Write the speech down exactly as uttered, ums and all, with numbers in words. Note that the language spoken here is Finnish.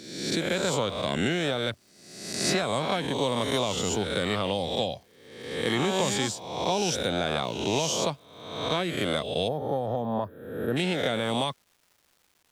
Sitten soittaa myyjälle. Siellä on kaikki kuulemma tilauksen suhteen ihan ok. Eli nyt on siis alusten läjäys tulossa. Kaikille ok homma. Ja mihinkään ei ole mak...